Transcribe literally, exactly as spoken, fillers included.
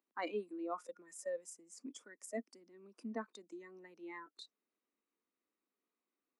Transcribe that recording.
I eagerly offered my services, which were accepted, and we conducted the young lady out.